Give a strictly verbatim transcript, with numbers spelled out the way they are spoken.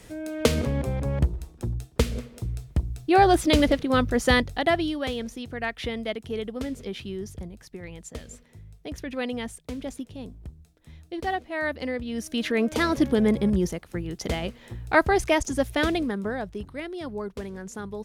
You're listening to fifty-one percent, a W A M C production dedicated to women's issues and experiences. Thanks for joining us. I'm Jessie King. We've got a pair of interviews featuring talented women in music for you today. Our first guest is a founding member of the Grammy Award-winning ensemble